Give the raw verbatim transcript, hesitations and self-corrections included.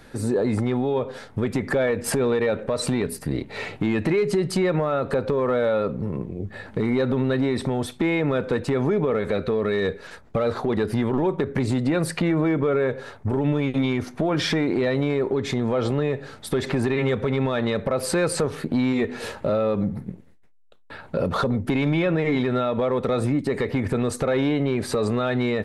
Из него вытекает целый ряд последствий. И третья тема, которая, я думаю, надеюсь, мы успеем, это те выборы, которые проходят в Европе, президентские выборы в Румынии, в Польше, и они очень важны с точки зрения понимания процессов и э, перемены или, наоборот, развития каких-то настроений в сознании